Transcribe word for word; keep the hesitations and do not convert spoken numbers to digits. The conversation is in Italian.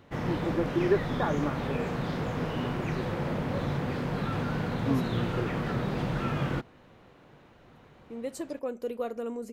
I progetti universitari, ma invece per quanto riguarda la musica